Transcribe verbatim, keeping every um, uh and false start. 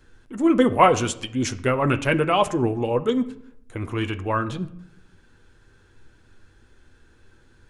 It will be wisest that you should go unattended after all, Lordling, concluded Warrington.